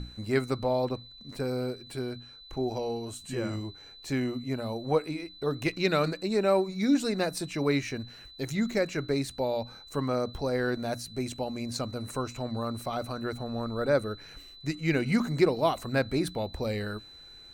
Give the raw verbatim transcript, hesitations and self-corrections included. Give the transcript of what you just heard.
give the ball to to to Pujols to yeah. to you know what or get you know you know usually in that situation, if you catch a baseball from a player and that's baseball means something, first home run, five hundredth home run, whatever, that you know you can get a lot from that baseball player.